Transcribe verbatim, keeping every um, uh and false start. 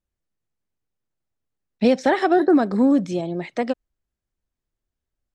هي بصراحة برضو مجهود، يعني محتاجة